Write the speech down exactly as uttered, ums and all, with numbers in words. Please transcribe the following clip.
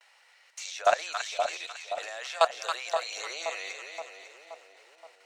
ticari ilişkilerin enerji hatlarıyla ileriye